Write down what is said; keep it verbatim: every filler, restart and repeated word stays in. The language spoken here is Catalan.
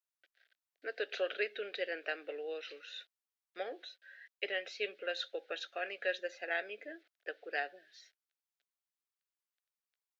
No tots els rítons eren tan valuosos. Molts eren simples copes còniques de ceràmica decorades.